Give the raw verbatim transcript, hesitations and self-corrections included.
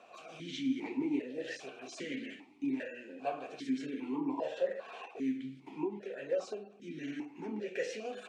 يجي علميا يرسل رسالة إلى المملكة السويسرية من المخاطر ممكن أن يصل إلى مملكة كثيرة